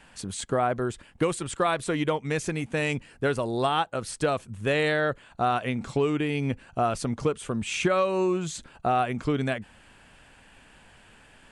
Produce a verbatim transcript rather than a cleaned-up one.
subscribers. Go subscribe so you don't miss anything. There's a lot of stuff there, uh, including uh, some clips from shows, uh, including that